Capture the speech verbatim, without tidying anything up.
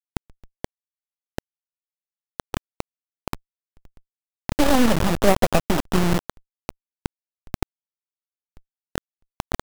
ที่เราเห็นทำตัวปกติดี